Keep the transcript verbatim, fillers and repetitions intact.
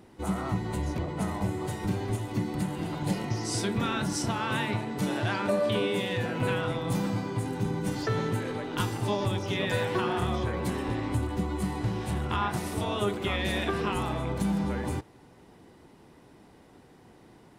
Took my time, but I'm here now. I forget how. I forget how.